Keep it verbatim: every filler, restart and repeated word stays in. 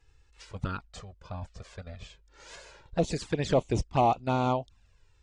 for that toolpath to finish. Let's just finish off this part now.